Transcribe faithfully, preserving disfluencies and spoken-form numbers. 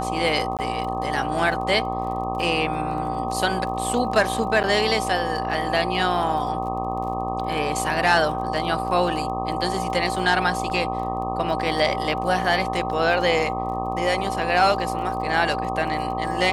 ¿sí? de, de, de la muerte, eh, son súper, súper débiles al, al daño eh, sagrado, al daño holy. Entonces si tenés un arma así que como que le, le puedas dar este poder de, de daño sagrado, que son más que nada lo que están en, en lane,